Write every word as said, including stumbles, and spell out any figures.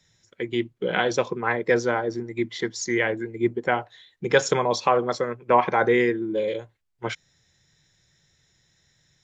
اجيب، عايز اخد معايا كذا، عايزين نجيب شيبسي، عايزين نجيب بتاع، نقسم انا واصحابي مثلا، ده واحد عليه ال-